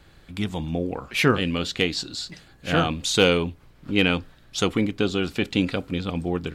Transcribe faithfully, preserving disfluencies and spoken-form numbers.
give them more. Sure. In most cases. Sure. Um, so, you know, so if we can get those other fifteen companies on board that